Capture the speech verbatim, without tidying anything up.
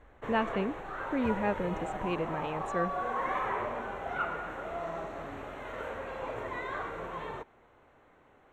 Nothing, for you have anticipated my answer.